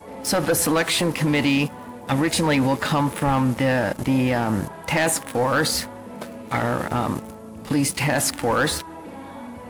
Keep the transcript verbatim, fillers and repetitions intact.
So the selection committee originally will come from the the um, task force, our um, police task force,